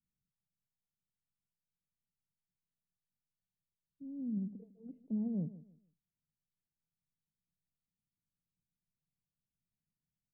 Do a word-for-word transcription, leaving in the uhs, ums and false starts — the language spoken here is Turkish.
Hmm, duymamıştım, evet.